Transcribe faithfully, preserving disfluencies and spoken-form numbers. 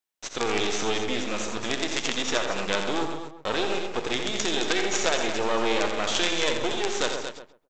Строили свой бизнес в две тысячи десятом году, рынок, потребители, да и сами деловые отношения были совсем